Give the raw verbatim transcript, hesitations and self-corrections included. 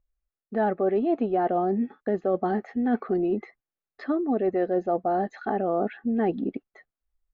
درباره دیگران قضاوت نکنید تا مورد قضاوت قرار نگیرید.